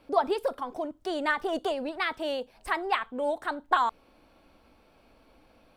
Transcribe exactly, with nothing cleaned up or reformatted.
ด่วนที่สุดของคุณกี่นาทีกี่วินาทีฉันอยากรู้คำตอบ